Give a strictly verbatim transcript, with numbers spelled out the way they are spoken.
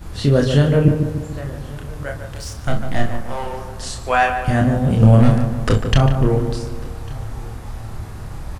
She was generally on an old square piano in one of the top rooms.